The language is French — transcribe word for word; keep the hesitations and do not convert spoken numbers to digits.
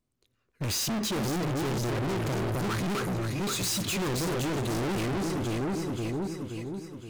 Le cimetière de la montagne se situe en bordure de